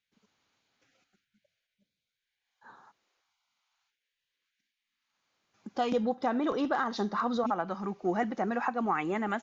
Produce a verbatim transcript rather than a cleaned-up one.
طيب وبتعملوا ايه بقى علشان تحافظوا على ظهركم؟ هل بتعملوا حاجة معينة